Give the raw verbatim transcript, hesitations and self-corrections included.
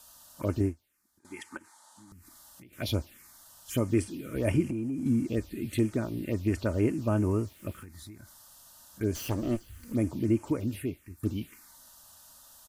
og det vidste man. Altså, så hvis, jeg er helt enig i, at i tilgangen, at hvis der reelt var noget at kritisere, øh, så man, man ikke kunne anfægte, fordi